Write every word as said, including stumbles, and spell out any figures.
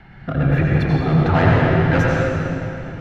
An dem Fitnessprogramm teil, das